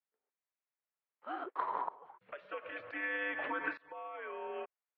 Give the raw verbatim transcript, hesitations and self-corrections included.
I suck his dick with a smile.